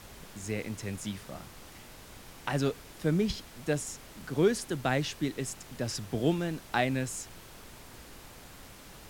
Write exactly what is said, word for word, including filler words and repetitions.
sehr intensiv war. Also für mich das größte Beispiel ist das Brummen eines